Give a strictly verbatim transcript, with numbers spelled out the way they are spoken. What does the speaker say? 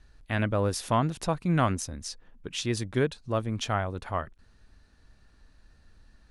Annabelle is fond of talking nonsense, but she is a good, loving child at heart.